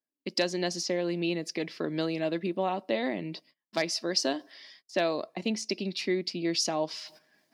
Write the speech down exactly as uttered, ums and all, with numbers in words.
it doesn't necessarily mean it's good for a million other people out there, and vice versa. So I think sticking true to yourself